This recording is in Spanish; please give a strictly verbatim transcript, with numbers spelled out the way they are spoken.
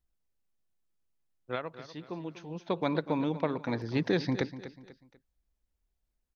Claro que sí, con mucho gusto. Cuenta conmigo para lo que necesites. ¿En qué